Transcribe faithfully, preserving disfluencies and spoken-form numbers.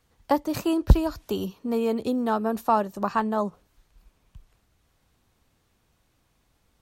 Ydych chi'n priodi neu yn uno mewn ffordd wahanol?